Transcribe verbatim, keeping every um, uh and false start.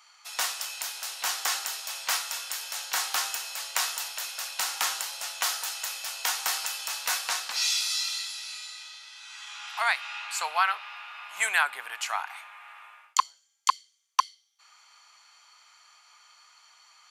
All right, so why don't you now give it a try?